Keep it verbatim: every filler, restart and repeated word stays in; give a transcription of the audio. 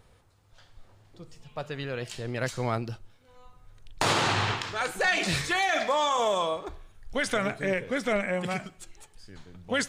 Tutti tappatevi le orecchie, mi raccomando. Ma sei scemo! Questa è una... Eh, questa è una... Questa